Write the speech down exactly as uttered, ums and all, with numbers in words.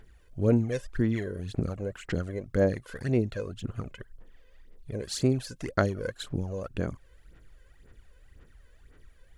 One myth per year is not an extravagant bag for any intelligent hunter, and it seems that the ibex will not doubt.